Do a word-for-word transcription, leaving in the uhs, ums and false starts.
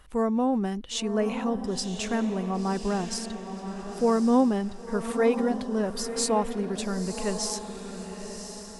For a moment she lay helpless and trembling on my breast. For a moment her fragrant lips softly returned the kiss.